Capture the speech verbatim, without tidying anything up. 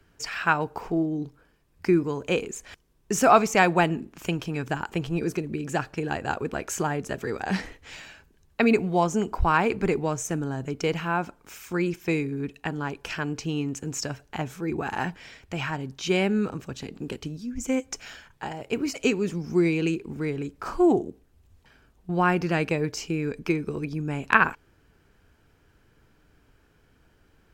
how cool Google is. So obviously I went thinking of that, thinking it was going to be exactly like that with like slides everywhere. I mean, it wasn't quite, but it was similar. They did have free food and like canteens and stuff everywhere. They had a gym. Unfortunately, I didn't get to use it. Uh, it was it was really, really cool. Why did I go to Google, you may ask?